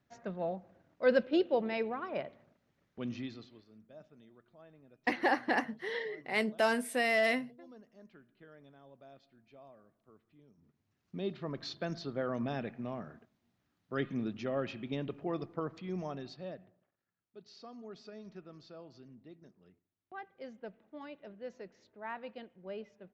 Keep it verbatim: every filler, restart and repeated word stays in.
festival, or the people may riot. When Jesus was in Bethany, reclining at a table, entonces, a woman entered carrying an alabaster jar of perfume made from expensive aromatic nard. Breaking the jar, she began to pour the perfume on his head. But some were saying to themselves indignantly, "What is the point of this extravagant waste of